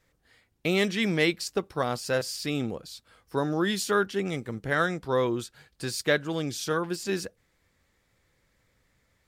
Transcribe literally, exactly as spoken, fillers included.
Angie makes the process seamless, from researching and comparing pros to scheduling services